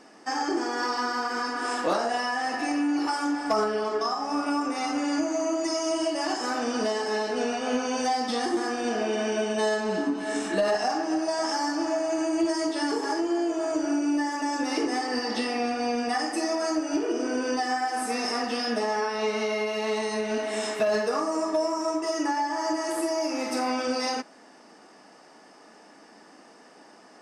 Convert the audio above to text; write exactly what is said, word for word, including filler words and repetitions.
ولكن حق القول مني لأملأن جهنم لأملأن جهنم من الجنة والناس أجمعين فذوقوا بما نسيتم